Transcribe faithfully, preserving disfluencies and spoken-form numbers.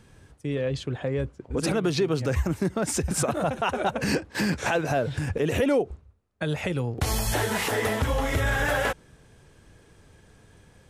تيعيشوا الحياه وحنا باش جاي باش داير بحال بحال الحلو الحلو الحلو يا